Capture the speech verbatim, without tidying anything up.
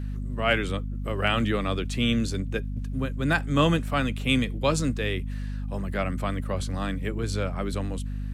riders around you on other teams, and that when, when that moment finally came, it wasn't a, oh my God, I'm finally crossing line. It was, uh, I was almost